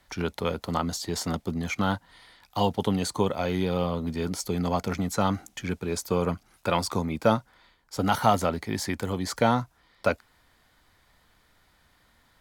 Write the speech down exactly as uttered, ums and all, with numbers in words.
čiže to je to námestie es en pé dnešné, alebo potom neskôr aj, kde stojí nová tržnica, čiže priestor Trnavského mýta, sa nachádzali kedysi trhoviská, tak